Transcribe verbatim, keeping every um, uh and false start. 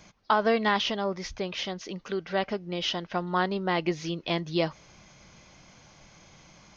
Other national distinctions include recognition from Money Magazine and Yahoo!